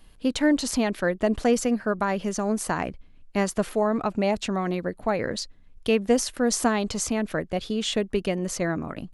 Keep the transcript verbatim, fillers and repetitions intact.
He turned to Sanford, then placing her by his own side, as the form of matrimony requires, gave this for a sign to Sanford that he should begin the ceremony.